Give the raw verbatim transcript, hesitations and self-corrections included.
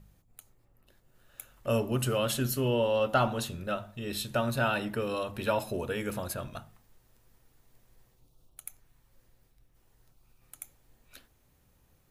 呃，我主要是做大模型的，也是当下一个比较火的一个方向吧。